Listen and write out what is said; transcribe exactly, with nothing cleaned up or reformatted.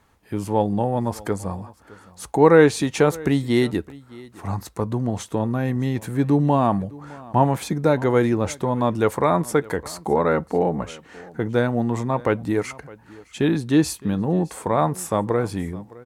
И взволнованно сказала: «Скорая сейчас приедет». Франц подумал, что она имеет в виду маму. Мама всегда говорила, что она для Франца как скорая помощь, когда ему нужна поддержка. Через десять минут Франц сообразил.